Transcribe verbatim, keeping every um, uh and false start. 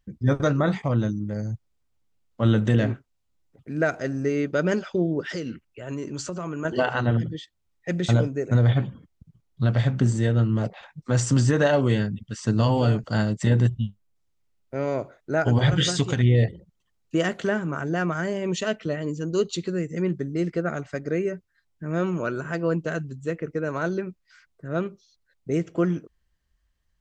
زيادة الملح ولا ال... ولا الدلع؟ لا، اللي يبقى ملحه حلو، يعني مستطعم الملح لا حلو، ما انا بحبش ما بحبش يكون انا دلع. انا بحب انا بحب الزيادة الملح، بس مش زيادة قوي يعني، بس اللي هو اه. يبقى زيادة. اه لا، وما انت تعرف بحبش بقى في السكريات. في اكله معلقه معايا، هي مش اكله يعني، سندوتش كده يتعمل بالليل كده على الفجريه، تمام ولا حاجه، وانت قاعد بتذاكر كده يا معلم، تمام، بقيت كل